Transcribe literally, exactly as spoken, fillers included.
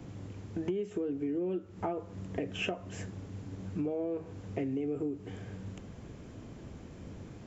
These will be rolled out at shops, malls and neighborhoods